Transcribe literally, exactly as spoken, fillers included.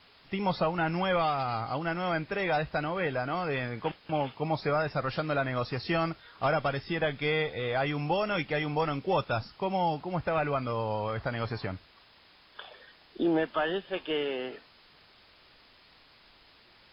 Asistimos a una nueva a una nueva entrega de esta novela, ¿no? De cómo cómo se va desarrollando la negociación. Ahora pareciera que eh, hay un bono y que hay un bono en cuotas. ¿Cómo cómo está evaluando esta negociación? Y me parece que